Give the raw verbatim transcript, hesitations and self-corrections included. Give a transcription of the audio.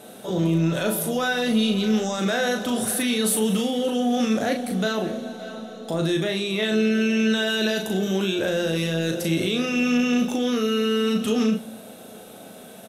من أفواههم وما تخفي صدورهم أكبر قد بينا لكم الآيات إن